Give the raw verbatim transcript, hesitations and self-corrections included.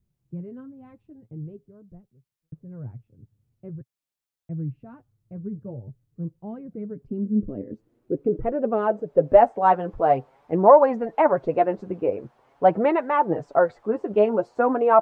Get in on the action and make your bet with Sports Interaction. Every, every shot, every goal from all your favorite teams and players. With competitive odds, the best live in play, and more ways than ever to get into the game. Like Minute Madness, our exclusive game with so many opportunities.